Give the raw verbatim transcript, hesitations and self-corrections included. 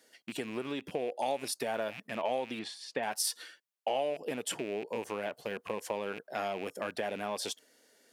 You can literally pull all this data and all these stats all in a tool over at Player Profiler uh, with our data analysis.